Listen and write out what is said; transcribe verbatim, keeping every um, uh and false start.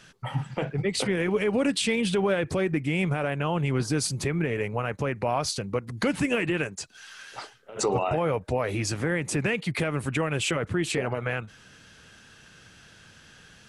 It makes me. It, it would have changed the way I played the game had I known he was this intimidating when I played Boston. But good thing I didn't. That's a but lie. Boy, oh boy, he's a very. Thank you, Kevin, for joining the show. I appreciate yeah. it, my man.